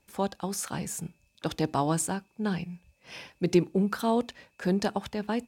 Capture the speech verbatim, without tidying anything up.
fort ausreißen. Doch der Bauer sagt nein. Mit dem Unkraut könnte auch der Weizen